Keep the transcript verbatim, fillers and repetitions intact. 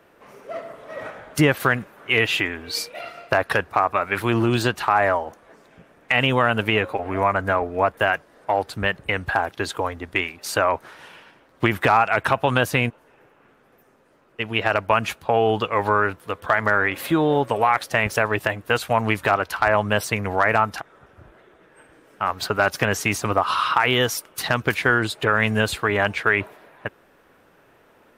different issues that could pop up. If we lose a tile anywhere in the vehicle, we want to know what that ultimate impact is going to be. So we've got a couple missing. We had a bunch pulled over the primary fuel, the LOX tanks, everything. This one, we've got a tile missing right on top. Um, so that's going to see some of the highest temperatures during this reentry.